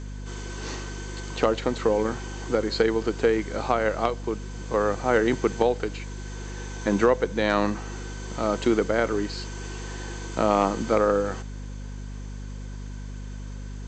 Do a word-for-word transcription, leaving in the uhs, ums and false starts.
charge controller that is able to take a higher output or a higher input voltage and drop it down uh, to the batteries uh, that are